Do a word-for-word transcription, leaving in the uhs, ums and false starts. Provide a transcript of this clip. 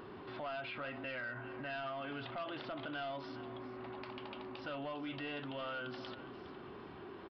flash right there. Now, it was probably something else, so what we did was